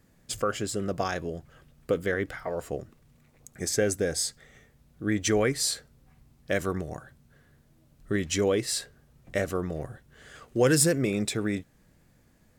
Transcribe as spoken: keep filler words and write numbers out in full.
verses in the Bible, but very powerful. It says this: rejoice evermore. Rejoice evermore. What does it mean to rejoice